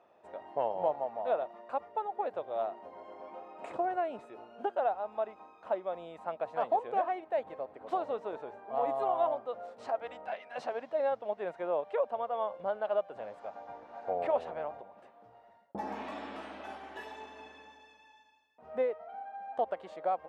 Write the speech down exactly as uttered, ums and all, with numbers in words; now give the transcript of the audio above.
まあまあまあ、だからカッパの声とかが聞こえないんですよ。だからあんまり会話に参加しないんですよね。本当は入りたいけどってこと。そうですそうですそうです。もういつもは本当喋りたいな喋りたいなと思ってるんですけど、今日たまたま真ん中だったじゃないですか。今日喋ろうと思って。で取った機種が